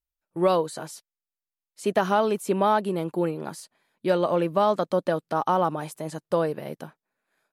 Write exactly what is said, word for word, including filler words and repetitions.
Rosas. Sitä hallitsi maaginen kuningas, jolla oli valta toteuttaa alamaistensa toiveita.